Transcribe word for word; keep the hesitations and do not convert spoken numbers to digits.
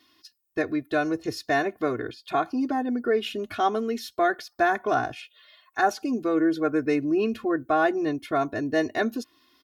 that we've done with Hispanic voters, talking about immigration commonly sparks backlash. Asking voters whether they lean toward Biden and Trump and then emphasize